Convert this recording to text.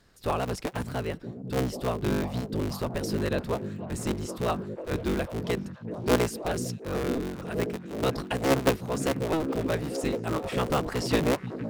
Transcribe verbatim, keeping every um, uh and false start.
histoire-là, parce qu'à travers ton histoire de vie, ton histoire personnelle à toi, c'est l'histoire euh, de la conquête de l'espace euh, avec notre A D N français qu'on va, qu'on va vivre. C'est... Alors, je suis un peu impressionné